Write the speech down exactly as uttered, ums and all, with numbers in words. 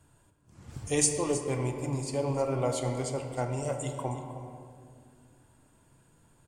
Esto le permite iniciar una relación de cercanía y complicidad.